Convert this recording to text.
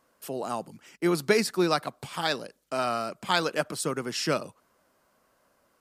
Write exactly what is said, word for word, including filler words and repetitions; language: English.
full album. It was basically like a pilot, uh, pilot episode of a show.